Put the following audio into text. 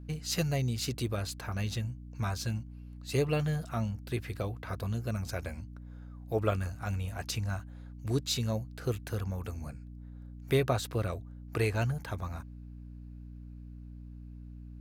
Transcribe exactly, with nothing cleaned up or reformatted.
चेन्नाईनि सिटी बास थानायजों माजों जेब्लानो आं ट्रेफिकआव थाद'नो गोनां जादों, अब्लानो आंनि आथिंआ बुट सिङाव थोर-थोर मावदोंमोन। बे बासफोराव ब्रेकआनो थाबाङा।